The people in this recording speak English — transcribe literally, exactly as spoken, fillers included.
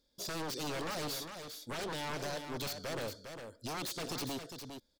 things in your life right now that will just better. You expect it to be